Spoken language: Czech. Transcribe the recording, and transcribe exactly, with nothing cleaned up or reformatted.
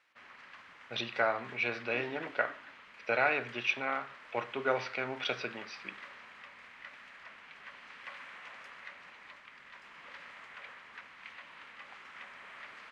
Říkám, že zde je Němka, která je vděčná portugalskému předsednictví.